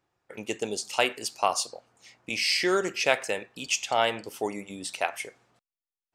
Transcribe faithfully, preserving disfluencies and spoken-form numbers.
and get them as tight as possible. Be sure to check them each time before you use Capture.